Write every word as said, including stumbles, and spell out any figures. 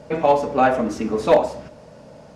power supply from a single source.